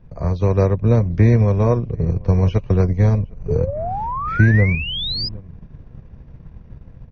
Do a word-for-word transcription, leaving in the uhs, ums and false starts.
a'zolari bilan bemalol tomosha qiladigan film